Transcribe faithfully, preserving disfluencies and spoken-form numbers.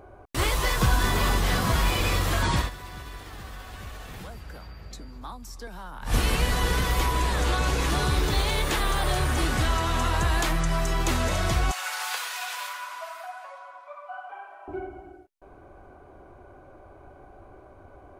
Welcome to Monster High.